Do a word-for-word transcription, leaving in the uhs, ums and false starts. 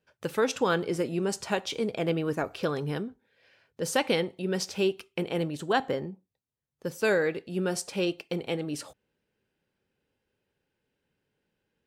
The first one is that you must touch an enemy without killing him. The second, you must take an enemy's weapon. The third, you must take an enemy's